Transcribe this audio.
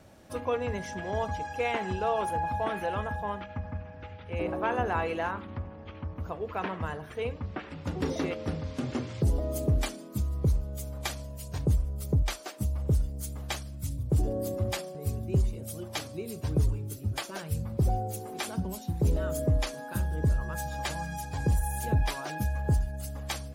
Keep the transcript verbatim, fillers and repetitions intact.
כל מיני שמועות שכן, לא, זה נכון, זה לא נכון. אבל הלילה קרו כמה מהלכים ש... ליהודים שיזריחו בלי ליווי הורים בגבעתיים, לפנת ראש החינם, בקאנטרי ברמת השרון, שיא הגועל.